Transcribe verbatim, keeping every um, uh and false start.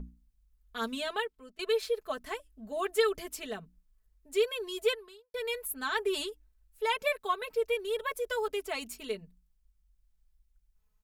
আমি আমার প্রতিবেশীর কথায় গর্জে উঠেছিলাম, যিনি নিজের মেইন্টেনেন্স না দিয়েই ফ্ল্যাটের কমিটিতে নির্বাচিত হতে চাইছিলেন।